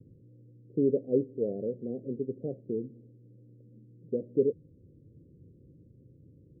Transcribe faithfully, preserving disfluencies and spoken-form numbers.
to the ice water, not into the test tube. Just get it